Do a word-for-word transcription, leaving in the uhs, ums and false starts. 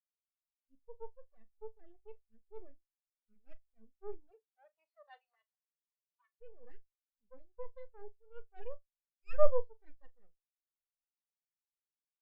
কিছু কিছু ট্যাক্সি চালকের আচরণ আমার সম্পূর্ণ অপেশাদারি লাগে। আসেন ওরা গন্তব্যে পৌঁছানোর পরে আরো বেশি টাকা চায়।